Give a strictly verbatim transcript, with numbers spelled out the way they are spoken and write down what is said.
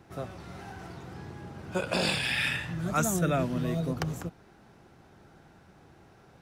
अस्सलाम वालेकुम।